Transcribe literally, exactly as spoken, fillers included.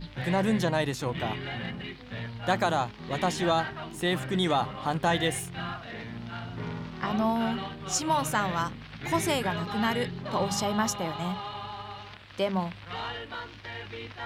なくなるんじゃないでしょうか。だから私は制服には反対です。あのシモンさんは個性がなくなるとおっしゃいましたよね。でも